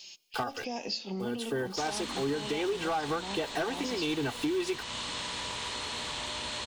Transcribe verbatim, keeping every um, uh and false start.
Carpet. Is whether it's for your classic or your daily driver, get everything you need in a few easy